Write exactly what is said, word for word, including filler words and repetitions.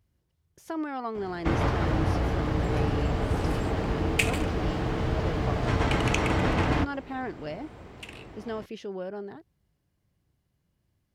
somewhere along the line, this turns from a not apparent where. There's no official word on that.